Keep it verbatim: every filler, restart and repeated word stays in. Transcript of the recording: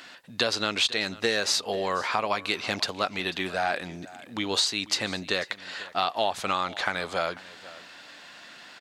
doesn't understand this, or how do I get him to let me to do that? And we will see Tim and Dick uh, off and on kind of uh,